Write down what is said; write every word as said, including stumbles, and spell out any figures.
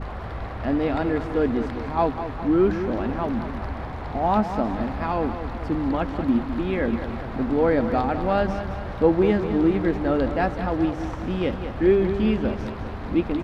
And they understood just how crucial and how awesome and how too much to be feared the glory of God was. But we as believers know that that's how we see it through Jesus. We can